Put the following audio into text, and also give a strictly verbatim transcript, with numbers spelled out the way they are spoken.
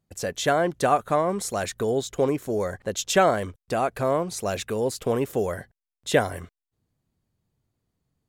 It's at chime.com slash goals 24. That's chime.com slash goals 24. Chime.